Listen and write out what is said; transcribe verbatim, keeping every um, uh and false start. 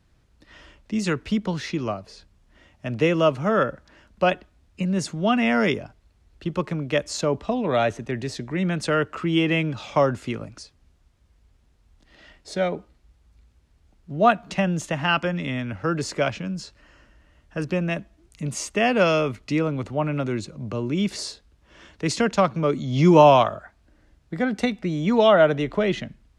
These are people she loves, and they love her. But in this one area, people can get so polarized that their disagreements are creating hard feelings. So what tends to happen in her discussions has been that instead of dealing with one another's beliefs, they start talking about you are. We got to take the you are out of the equation.